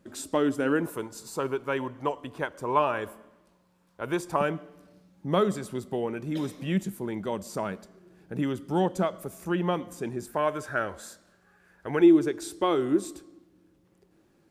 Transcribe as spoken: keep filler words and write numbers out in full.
expose their infants so that they would not be kept alive. At this time, Moses was born, and he was beautiful in God's sight, and he was brought up for three months in his father's house. And when he was exposed,